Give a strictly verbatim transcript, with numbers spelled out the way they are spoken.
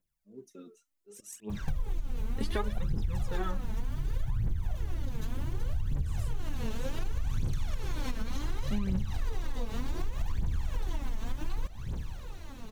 Noted. Das ist so. Ich glaube, ich bin nicht mehr so, ja. Mhm.